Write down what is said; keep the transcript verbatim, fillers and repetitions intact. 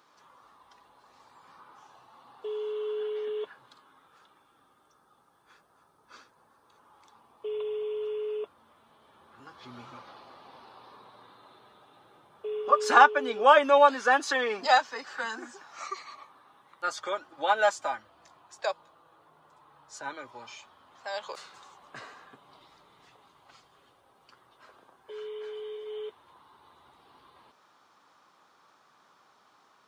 What's happening? Why no one is answering? Yeah, fake friends. That's good. One last time. Stop. Samuel Bosch. Samuel Bosch.